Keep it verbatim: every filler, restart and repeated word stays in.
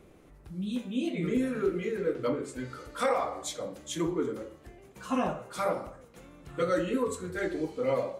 見, 見えるよ、ね、見える見えないとダメですね。カラー、しかも白黒じゃない。カラーカラーだから家を作りたいと思ったら